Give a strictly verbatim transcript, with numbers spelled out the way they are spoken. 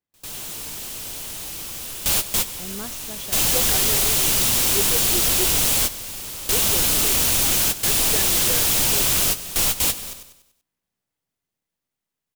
I must rush up.